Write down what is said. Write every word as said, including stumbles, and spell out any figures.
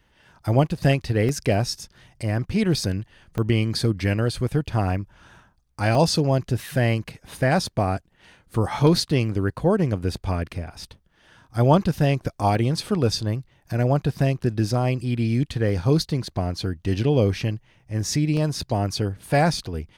I want to thank today's guest, Ann Peterson, for being so generous with her time. I also want to thank Fastbot for hosting the recording of this podcast. I want to thank the audience for listening, and I want to thank the Design E D U Today hosting sponsor, DigitalOcean, and C D N sponsor, Fastly,